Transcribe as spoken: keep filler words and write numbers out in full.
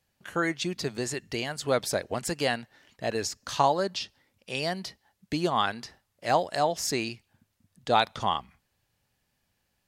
encourage you to visit Dan's website. Once again, that is college and beyond L L C dot com.